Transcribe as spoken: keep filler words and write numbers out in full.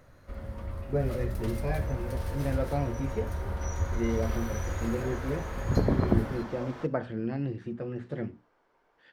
Bueno, este, estaba mirando acá noticias de la contratación de Rusia y definitivamente Barcelona necesita un extremo.